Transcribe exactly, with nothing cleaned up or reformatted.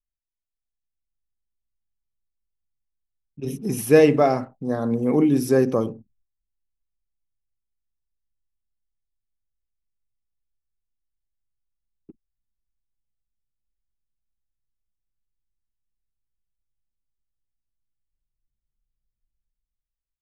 إز- ازاي بقى؟ يعني قول لي ازاي طيب.